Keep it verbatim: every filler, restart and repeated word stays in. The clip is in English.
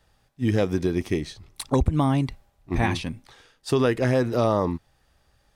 You have the dedication. Open mind, mm-hmm. passion. So like I had um,